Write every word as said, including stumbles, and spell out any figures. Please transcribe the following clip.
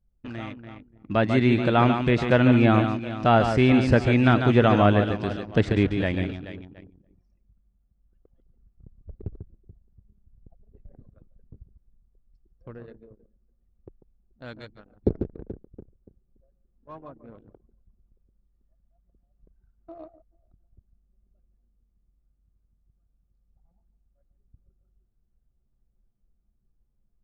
बाजी कलाम पेश करनगियां तासीन सकीना गुजरा वाले तशरीफ लाएंगे। थोड़े आगे कर